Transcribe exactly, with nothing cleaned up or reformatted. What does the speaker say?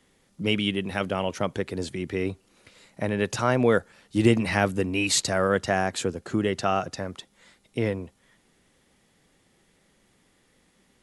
maybe you didn't have Donald Trump picking his V P. And at a time where you didn't have the Nice terror attacks or the coup d'etat attempt in